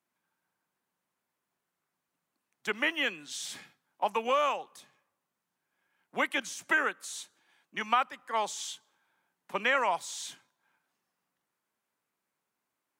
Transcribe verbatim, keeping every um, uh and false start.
dominions of the world, wicked spirits, pneumatikos, poneros,